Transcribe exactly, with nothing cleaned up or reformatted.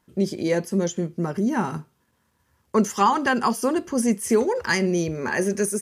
nicht eher zum Beispiel mit Maria? Und Frauen dann auch so eine Position einnehmen, also das ist